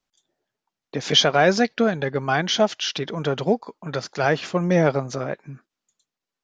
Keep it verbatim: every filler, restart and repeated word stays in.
Der Fischereisektor in der Gemeinschaft steht unter Druck und das gleich von mehreren Seiten.